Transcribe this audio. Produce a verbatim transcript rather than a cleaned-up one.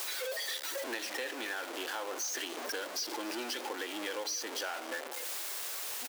Nel terminal di Howard Street si congiunge con le linee rosse e gialle.